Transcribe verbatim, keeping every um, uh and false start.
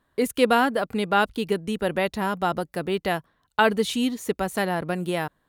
اس کے بعد اپنے باپ کی گدی پر بیٹھا بابک کا بیٹا اردشیر سپہ سالار بن گیا ۔